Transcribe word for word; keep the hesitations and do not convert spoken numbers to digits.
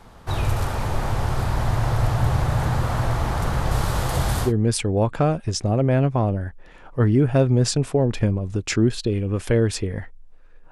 Either Mister Walcott is not a man of honor, or you have misinformed him of the true state of affairs here.